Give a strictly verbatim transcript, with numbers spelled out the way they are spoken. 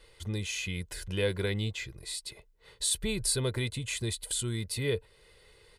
щит для ограниченности. Спит самокритичность в суете